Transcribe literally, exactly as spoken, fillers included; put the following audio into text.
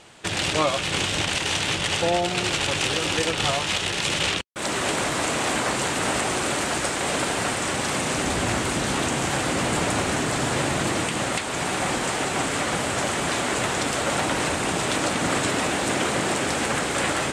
Voilà. Boom, und wieder drauf.